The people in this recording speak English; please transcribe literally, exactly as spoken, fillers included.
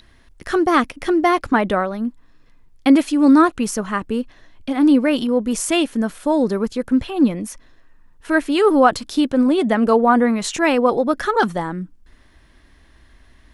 Come back, come back, my darling. And if you will not be so happy, at any rate you will be safe in the fold or with your companions. For if you who ought to keep and lead them go wandering astray, what will become of them?'